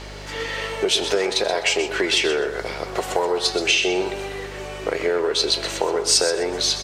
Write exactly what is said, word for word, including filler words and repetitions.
There's some things to actually increase your uh, performance of the machine. Right here where it says performance settings.